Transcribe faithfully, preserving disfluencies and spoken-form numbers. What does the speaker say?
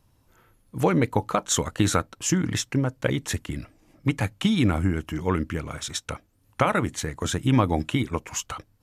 Voimmeko katsoa kisat syyllistymättä itsekin? Mitä Kiina hyötyy olympialaisista? Tarvitseeko se imagon kiillotusta?